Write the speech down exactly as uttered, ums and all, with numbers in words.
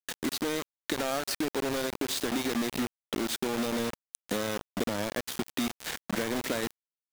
इसमें केनार्ड्स के ऊपर उन्होंने कुछ स्टडी करनी थी, तो उसको उन्होंने बनाया एस फिफ्टी ड्रैगन फ्लाई